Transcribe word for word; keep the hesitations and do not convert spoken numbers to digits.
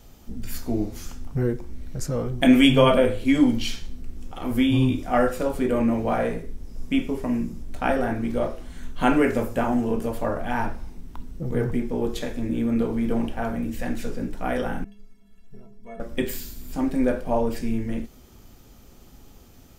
the schools. Right. That's all. And we got a huge, uh, we mm. ourselves, we don't know why, people from Thailand, we got hundreds of downloads of our app, okay. where people were checking, even though we don't have any sensors in Thailand. Yeah. But it's something that policy makes.